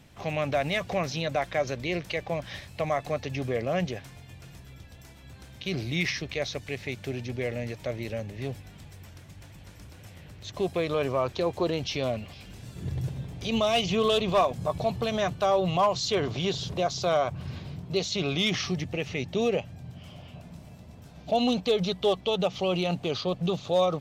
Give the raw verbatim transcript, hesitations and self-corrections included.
comandar nem a cozinha da casa dele, quer tomar conta de Uberlândia? Que lixo que essa prefeitura de Uberlândia tá virando, viu? Desculpa aí, Lorival, aqui é o corintiano. E mais, viu, Lorival, para complementar o mau serviço dessa, desse lixo de prefeitura, como interditou toda a Floriano Peixoto do fórum